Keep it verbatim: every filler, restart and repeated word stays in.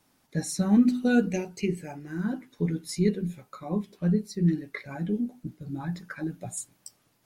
Das Centre d'Artisanat produziert und verkauft traditionelle Kleidung und bemalte Kalebassen.